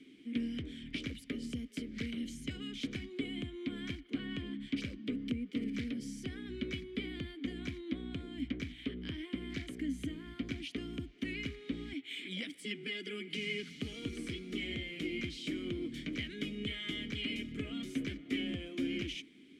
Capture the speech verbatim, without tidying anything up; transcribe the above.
Чтоб сказать тебе все, что не могла, чтобы ты довез меня домой. А я сказала, что ты мой. Я в тебе других вовсе не ищу. Для меня не просто белый